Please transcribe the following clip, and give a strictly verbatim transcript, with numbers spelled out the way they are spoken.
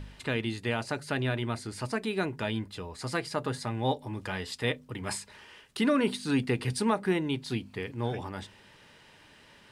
市会理事で浅草にあります佐々木眼科院長佐々木聡さんをお迎えしております。昨日に引き続いて結膜炎についてのお話、はい、